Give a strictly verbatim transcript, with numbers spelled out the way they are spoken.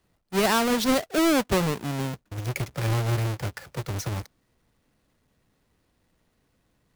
je ale že úplne iný. Vždy, keď prehovorím, tak potom sa ma